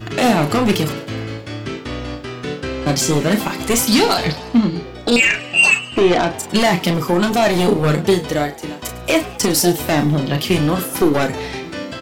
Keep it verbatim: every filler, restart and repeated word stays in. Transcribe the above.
ögon, vilken arbetsgivare faktiskt gör. Mm. Det är att Läkarmissionen varje år bidrar till att ettusen femhundra kvinnor får